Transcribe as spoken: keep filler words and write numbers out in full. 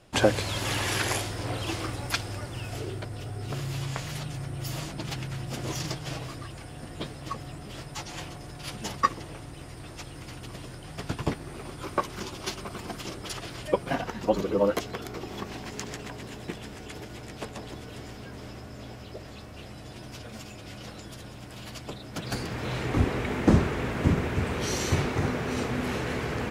Check.